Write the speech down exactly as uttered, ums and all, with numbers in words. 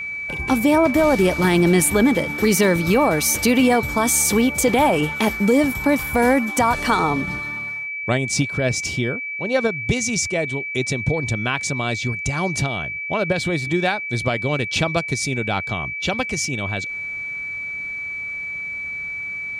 Availability at Langham is limited. Reserve your Studio Plus suite today at live preferred dot com. Ryan Seacrest here. When you have a busy schedule, it's important to maximize your downtime. One of the best ways to do that is by going to Chumba Casino dot com. Chumba Casino has